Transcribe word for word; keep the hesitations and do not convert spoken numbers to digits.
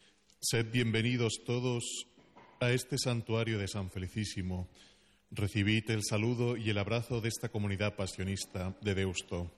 Sed bienvenidos todos a este santuario de San Felicísimo. Recibid el saludo y el abrazo de esta comunidad pasionista de Deusto.